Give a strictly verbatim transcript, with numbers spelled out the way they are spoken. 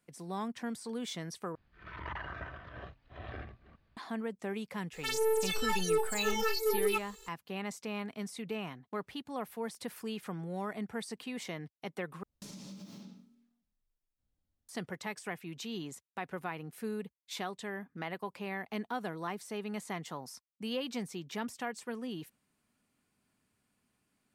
It's long-term solutions for one hundred thirty countries, including Ukraine, Syria, Afghanistan, and Sudan, where people are forced to flee from war and persecution at their greatest, and protects refugees by providing food, shelter, medical care, and other life-saving essentials. The agency jumpstarts relief